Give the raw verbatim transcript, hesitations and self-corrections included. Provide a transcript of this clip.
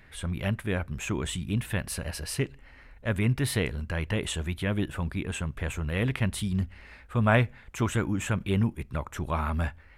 som i Antwerpen så at sige indfandt sig af sig selv, er ventesalen, der i dag, så vidt jeg ved, fungerer som personalekantine, for mig tog sig ud som endnu et Nocturama,